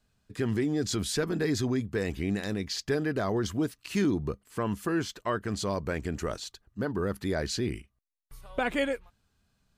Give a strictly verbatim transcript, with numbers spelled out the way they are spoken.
The convenience of seven days a week banking and extended hours with Cube from First Arkansas Bank and Trust. Member F D I C. Back in it.